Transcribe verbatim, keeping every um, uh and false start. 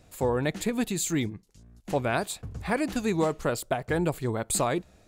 for an activity stream. For that, head into the WordPress backend of your website